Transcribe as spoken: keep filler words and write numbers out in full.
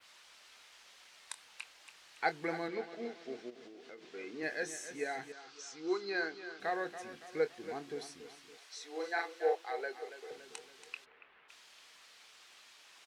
Agblemenuku vovovo eve nye esia siwo nye karɔti kple tomatosi siwo nya kpɔ ale gbegbe.